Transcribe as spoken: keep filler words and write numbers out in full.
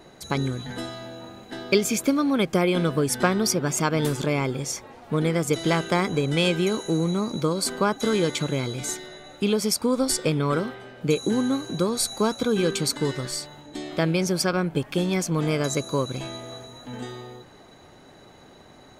español. El sistema monetario novohispano se basaba en los reales, monedas de plata de medio, uno, dos, cuatro y ocho reales, y los escudos en oro de uno, dos, cuatro y ocho escudos. También se usaban pequeñas monedas de cobre.